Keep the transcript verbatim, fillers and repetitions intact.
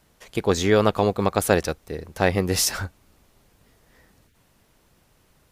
結構重要な科目任されちゃって大変でした。